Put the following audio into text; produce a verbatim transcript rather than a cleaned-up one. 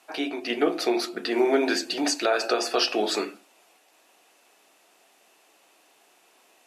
gegen die Nutzungsbedingungen des Dienstleisters verstoßen.